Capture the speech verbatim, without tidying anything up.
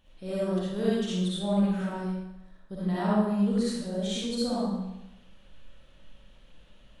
Hail at Virgin's warning cry, but now we Lucifer she was gone.